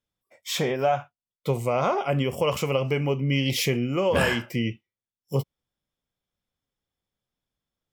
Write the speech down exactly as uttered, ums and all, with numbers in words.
שאלה טובה, אני יכול לחשוב על הרבה מאוד מירי שלא הייתי